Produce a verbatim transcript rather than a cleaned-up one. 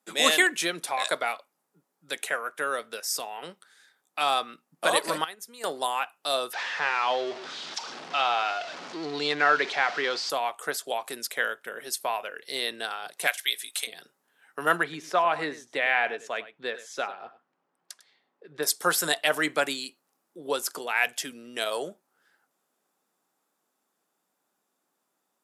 Man, we'll hear Jim talk uh, about the character of the song, um, but okay. it reminds me a lot of how uh, Leonardo DiCaprio saw Chris Walken's character, his father, in uh, Catch Me If You Can. Remember, he saw his dad as like this uh, this person that everybody was glad to know.